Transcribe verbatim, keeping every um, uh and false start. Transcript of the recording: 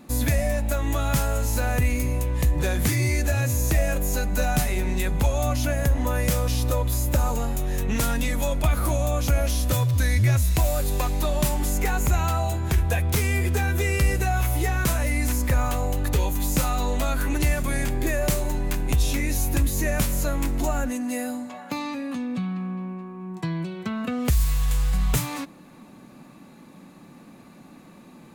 Светом озари, до вида сердце дай мне, Боже мое, чтоб стало на него похоже, чтоб ты, Господь, потом сказал: таких Давидов я искал, кто в псалмах мне бы пел и чистым сердцем пламенел.